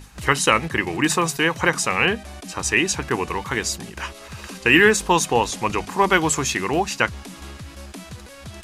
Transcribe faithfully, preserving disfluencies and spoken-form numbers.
결산 그리고 우리 선수들의 활약상을 자세히 살펴보도록 하겠습니다. 자, 일요일 스포츠 스포츠 먼저 프로배구 소식으로 시작.